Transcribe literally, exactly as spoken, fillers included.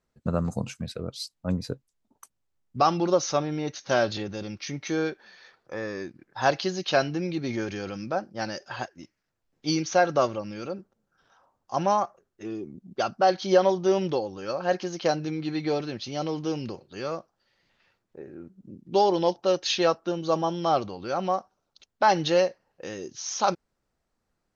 Neden mi konuşmayı seversin? Hangisi? Ben burada samimiyeti tercih ederim. Çünkü, eee, herkesi kendim gibi görüyorum ben. Yani he iyimser davranıyorum ama, eee, ya, belki yanıldığım da oluyor. Herkesi kendim gibi gördüğüm için yanıldığım da oluyor. Eee, doğru nokta atışı yaptığım zamanlar da oluyor ama bence, eee, sam